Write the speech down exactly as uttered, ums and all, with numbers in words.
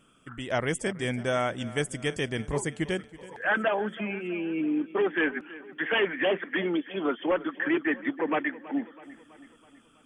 be arrested and uh, investigated and prosecuted? Under which process, besides just being mischievous, want to create a diplomatic coup.